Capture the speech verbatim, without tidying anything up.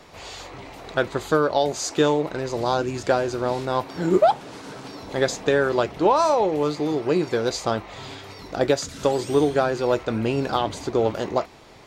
I'd prefer all skill, and there's a lot of these guys around now. I guess they're like, whoa, there's a little wave there this time. I guess those little guys are like the main obstacle of, like,